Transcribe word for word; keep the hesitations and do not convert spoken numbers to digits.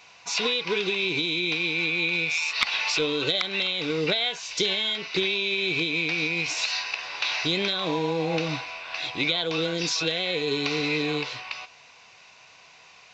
Sweet release, so let me rest in peace. You know, you got a willing slave.